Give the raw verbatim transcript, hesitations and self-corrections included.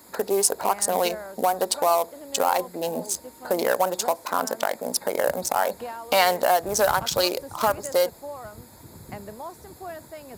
produce approximately one to twelve dried beans per year, one to twelve pounds of dried beans per year, I'm sorry. And uh, these are actually harvested. And the most important thing is